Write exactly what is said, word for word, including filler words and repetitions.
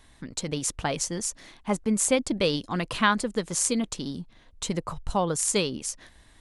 to these places has been said to be on account of the vicinity to the polar seas.